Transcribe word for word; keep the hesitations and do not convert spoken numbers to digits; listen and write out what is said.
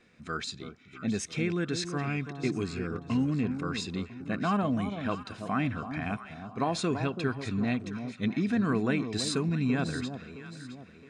adversity. And as Kayla described, it was her own adversity that not only helped define her path, but also helped her connect and even relate to so many others.